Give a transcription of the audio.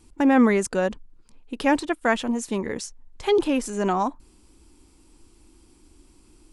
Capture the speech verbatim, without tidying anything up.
My memory is good. He counted afresh on his fingers. Ten cases in all.